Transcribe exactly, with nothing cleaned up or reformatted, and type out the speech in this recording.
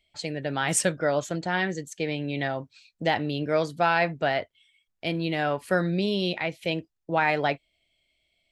watching the demise of girls. Sometimes it's giving, you know, that Mean Girls vibe. But, and, you know, for me, I think why I like